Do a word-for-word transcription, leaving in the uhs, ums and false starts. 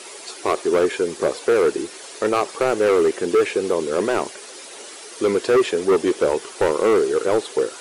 Population prosperity are not primarily conditioned on their amount. Limitation will be felt far earlier elsewhere.